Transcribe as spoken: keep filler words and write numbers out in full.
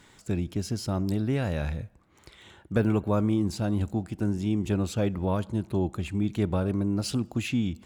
اس طریقے سے سامنے لے آیا ہے۔ بین الاقوامی انسانی حقوق کی تنظیم جینوسائیڈ واچ نے تو کشمیر کے بارے میں نسل کشی